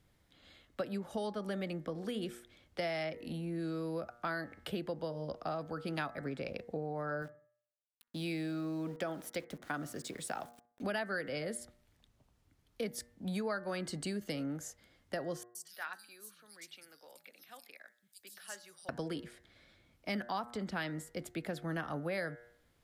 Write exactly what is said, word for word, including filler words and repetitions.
but you hold a limiting belief that you aren't capable of working out every day, or you don't stick to promises to yourself. Whatever it is, it's you are going to do things that will stop you from reaching the goal of getting healthier because you hold a belief. And oftentimes it's because we're not aware